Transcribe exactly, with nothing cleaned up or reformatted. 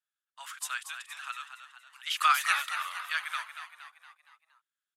Aufgezeichnet in Halle. Und ich war ein Härter. Ja, genau, genau, genau, genau.